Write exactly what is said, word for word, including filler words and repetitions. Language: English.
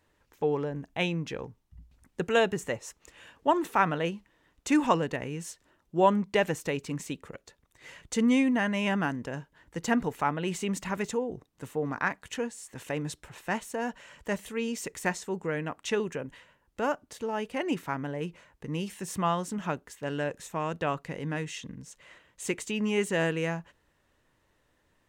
fallen angel. The blurb is this: one family, two holidays, one devastating secret. To new nanny Amanda, the Temple family seems to have it all. The former actress, the famous professor, their three successful grown-up children. But, like any family, beneath the smiles and hugs there lurks far darker emotions. Sixteen years earlier,